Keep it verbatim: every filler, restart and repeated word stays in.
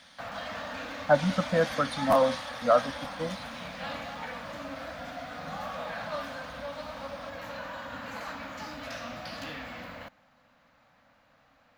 Have you prepared for tomorrow's geography quiz?